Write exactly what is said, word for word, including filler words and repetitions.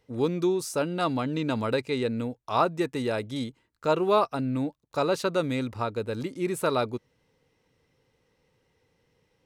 ಒಂದು ಸಣ್ಣ ಮಣ್ಣಿನ ಮಡಕೆಯನ್ನು ಆದ್ಯತೆಯಾಗಿ ಕರ್ವಾ ಅನ್ನು ಕಲಶದ ಮೇಲ್ಭಾಗದಲ್ಲಿ ಇರಿಸಲಾಗುತ್ತದೆ.